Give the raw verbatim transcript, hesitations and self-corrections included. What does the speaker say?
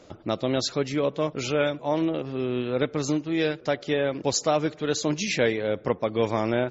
Natomiast chodzi o to, że on reprezentuje takie postawy, które są dzisiaj propagowane